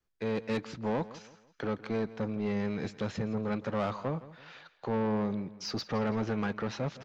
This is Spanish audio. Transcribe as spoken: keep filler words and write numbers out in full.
Eh, Xbox creo que también está haciendo un gran trabajo con sus programas de Microsoft